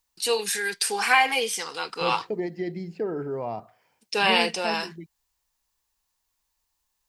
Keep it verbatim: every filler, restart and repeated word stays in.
就是土嗨类型的呃，歌。特别接地气儿是吧？因为对对，他这个